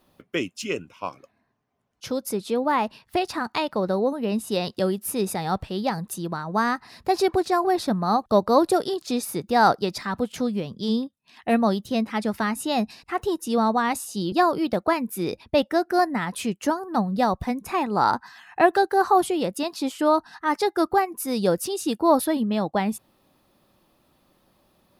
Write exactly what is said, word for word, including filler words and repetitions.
被践踏了。除此之外，非常爱狗的翁仁贤有一次想要培养吉娃娃，但是不知道为什么狗狗就一直死掉，也查不出原因。而某一天他就发现，他替吉娃娃洗药浴的罐子被哥哥拿去装农药喷菜了，而哥哥后续也坚持说啊，这个罐子有清洗过，所以没有关系。